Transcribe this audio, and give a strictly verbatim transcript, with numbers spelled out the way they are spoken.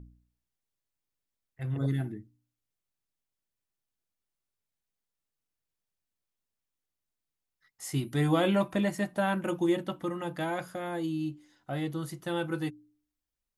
Es muy grande. Sí, pero igual los P L C estaban recubiertos por una caja y había todo un sistema de protección.